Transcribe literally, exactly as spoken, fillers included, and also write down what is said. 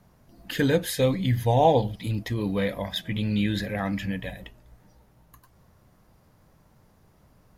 Calypso evolved into a way of spreading news around Trinidad.